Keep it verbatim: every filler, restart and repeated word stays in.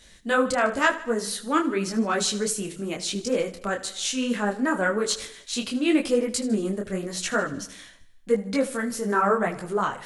No doubt that was one reason why she received me as she did, but she had another which she communicated to me in the plainest terms, the difference in our rank of life.